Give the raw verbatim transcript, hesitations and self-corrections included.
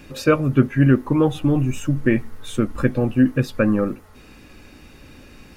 Observe depuis le commencement du souper ce prétendu Espagnol.